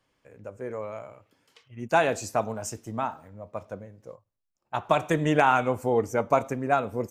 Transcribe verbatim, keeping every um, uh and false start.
eh, davvero... In Italia ci stavo una settimana in un appartamento. A parte Milano forse, a parte Milano forse.